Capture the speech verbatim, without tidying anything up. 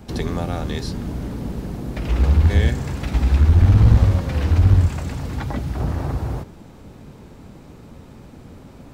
Ting Maranis. Oke.